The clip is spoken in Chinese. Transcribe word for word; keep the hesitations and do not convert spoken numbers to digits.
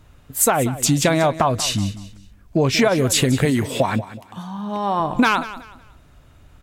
债即将要到期，我需要有钱可以还。哦，那